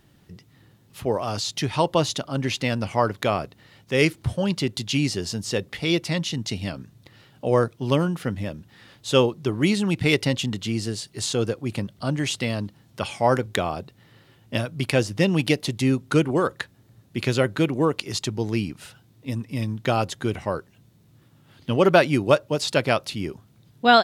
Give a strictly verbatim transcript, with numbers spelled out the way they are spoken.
for us to help us to understand the heart of God. They've pointed to Jesus and said, pay attention to him or learn from him. So the reason we pay attention to Jesus is so that we can understand the heart of God, uh, because then we get to do good work, because our good work is to believe in, in God's good heart. Now, what about you? What what stuck out to you? Well,